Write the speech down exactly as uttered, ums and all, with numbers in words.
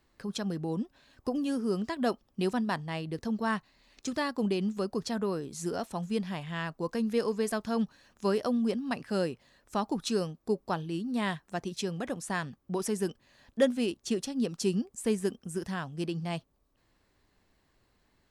không trăm mười bốn, cũng như hướng tác động nếu văn bản này được thông qua. Chúng ta cùng đến với cuộc trao đổi giữa phóng viên Hải Hà của kênh vê o vê Giao thông với ông Nguyễn Mạnh Khởi, Phó Cục trưởng Cục Quản lý Nhà và Thị trường Bất động sản, Bộ Xây dựng, đơn vị chịu trách nhiệm chính xây dựng dự thảo nghị định này.